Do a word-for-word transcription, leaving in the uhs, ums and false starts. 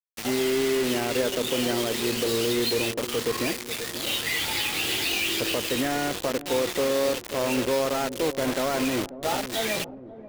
nyari ataupun yang lagi beli burung perkututnya. Sepertinya perkutut Onggorato kan kawan nih.